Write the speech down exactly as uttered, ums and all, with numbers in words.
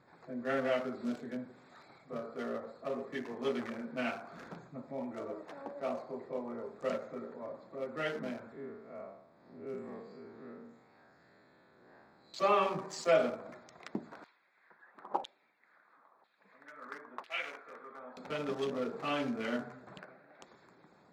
in Grand Rapids, Michigan, but there are other people living in it now. No longer the Gospel Folio Press that it was, but a great man. Uh, Psalm seven. I'm going to read the title because we're going to spend a little bit of time there.